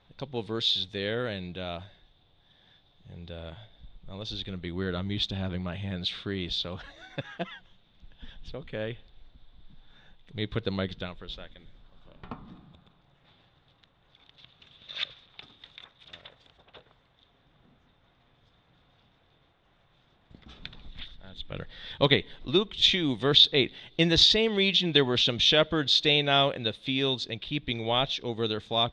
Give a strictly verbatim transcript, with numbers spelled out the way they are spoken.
a couple of verses there, and uh, and uh, well, this is going to be weird. I'm used to having my hands free, so it's okay. Let me put the mics down for a second. Okay. That's better. Okay, Luke two, verse eight. In the same region there were some shepherds staying out in the fields and keeping watch over their flock